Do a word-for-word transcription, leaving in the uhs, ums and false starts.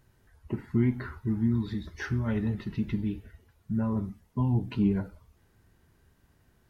The freak reveals his true identity to be Malebolgia.